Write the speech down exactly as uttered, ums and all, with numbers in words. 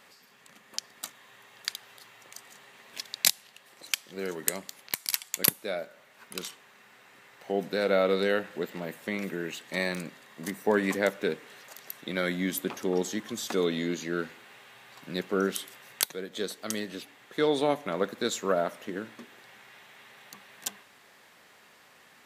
There we go. Look at that. Just pulled that out of there with my fingers, and before you'd have to, you know, use the tools. You can still use your nippers, but it just, I mean, it just peels off now. Look at this raft here.